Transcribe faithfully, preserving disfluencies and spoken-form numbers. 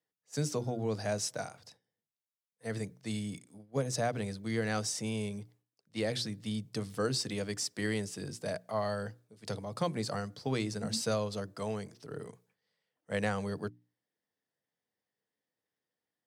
since the whole world has stopped, everything, the what is happening is we are now seeing the actually the diversity of experiences that our, if we talk about companies, our employees and ourselves are going through right now. And we're, we're